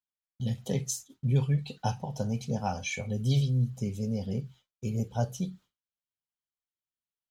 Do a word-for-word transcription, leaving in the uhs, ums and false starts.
Les textes d'Uruk apportent un éclairage sur les divinités vénérées et les pratiques.